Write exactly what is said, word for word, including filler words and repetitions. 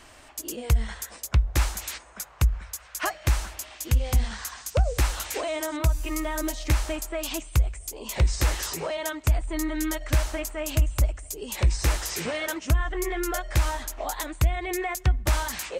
Yeah. Yeah. When I'm walking down the street, they say, hey, sexy. Hey, sexy. When I'm dancing in the club, they say, hey, sexy. Hey, sexy. When I'm driving in my car, or I'm standing at the bar, if